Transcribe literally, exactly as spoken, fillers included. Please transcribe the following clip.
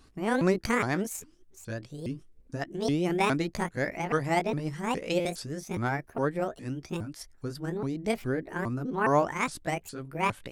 The only times, said he, that me and Andy Tucker ever had any hiatuses in our cordial intents was when we differed on the moral aspects of grafting.